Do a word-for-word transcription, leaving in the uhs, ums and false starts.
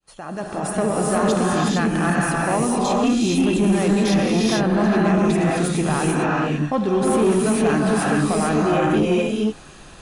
Sada postalo zaštitni znak Ana Sokolović i izvođeno je više puta na mnogim evropskim festivalima, od Rusije do Francuske, Holandije i